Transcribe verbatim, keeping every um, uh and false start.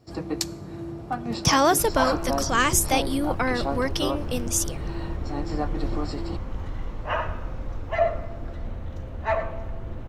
Tell us about the class that you are working in this year.